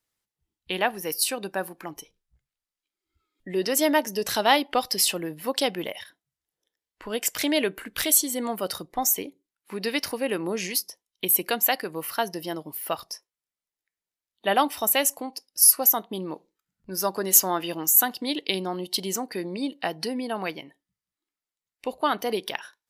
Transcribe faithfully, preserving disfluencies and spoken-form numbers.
Et là, vous êtes sûr de ne pas vous planter. Le deuxième axe de travail porte sur le vocabulaire. Pour exprimer le plus précisément votre pensée, vous devez trouver le mot juste, et c'est comme ça que vos phrases deviendront fortes. La langue française compte soixante mille mots. Nous en connaissons environ cinq mille et n'en utilisons que mille à deux mille en moyenne. Pourquoi un tel écart ?